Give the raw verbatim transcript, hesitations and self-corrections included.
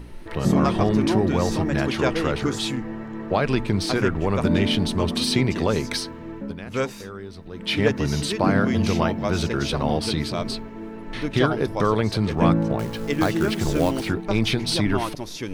Son appartement de cent mètres carrés est cossu. Widely considered one of the nation's most scenic lakes, the natural areas of Lake Champlain inspire and delight visitors in all seasons. Here at Burlington's Rock Point, hikers can walk through ancient cedar forests